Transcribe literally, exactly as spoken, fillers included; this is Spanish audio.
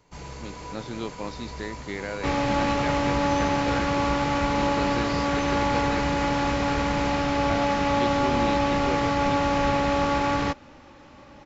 no sé si lo conociste, que era de